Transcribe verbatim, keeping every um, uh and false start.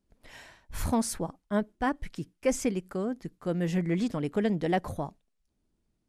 François, un pape qui cassait les codes, comme je le lis dans les colonnes de La Croix.